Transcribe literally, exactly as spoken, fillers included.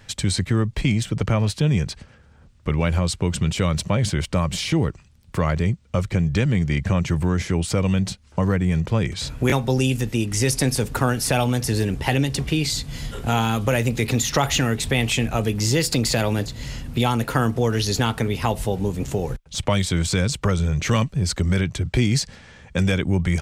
to secure peace with the Palestinians. But White House spokesman Sean Spicer stopped short Friday of condemning the controversial settlement already in place. We don't believe that the existence of current settlements is an impediment to peace, uh, but I think the construction or expansion of existing settlements beyond the current borders is not going to be helpful moving forward. Spicer says President Trump is committed to peace and that it will be